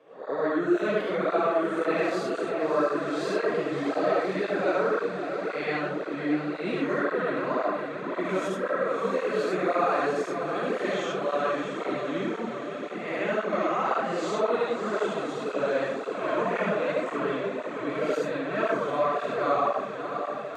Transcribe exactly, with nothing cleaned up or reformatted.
or you're thinking about your finances, or you're sick and you'd like to get better, and you need prayer in your life, because prayer is the guide, it's the communication line between you and God. And so many Christians today don't have victory because they never talk to God.